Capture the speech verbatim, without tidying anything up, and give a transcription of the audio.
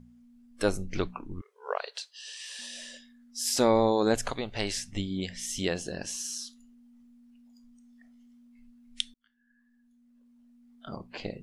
doesn't look right. So let's copy and paste the C S S. Okay,